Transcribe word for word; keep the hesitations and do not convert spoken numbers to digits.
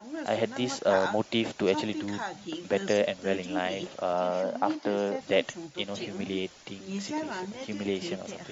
I had this uh, motive to actually do better and well in life uh, after that, you know, humiliating situation, humiliation or something.